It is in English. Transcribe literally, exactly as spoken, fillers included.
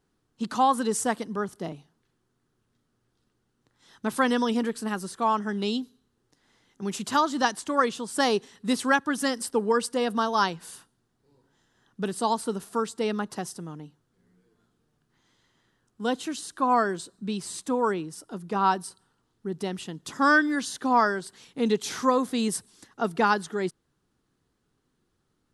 He calls it his second birthday. My friend Emily Hendrickson has a scar on her knee. And when she tells you that story, she'll say, this represents the worst day of my life. But it's also the first day of my testimony. Let your scars be stories of God's redemption. Turn your scars into trophies of God's grace.